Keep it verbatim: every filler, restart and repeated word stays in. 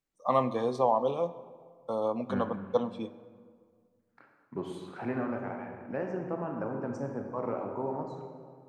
انا مجهزها وعاملها. آه، ممكن نبقى نتكلم امم فيها. بص، خليني اقول لك على حاجه. لازم طبعا لو انت مسافر بره او جوه مصر،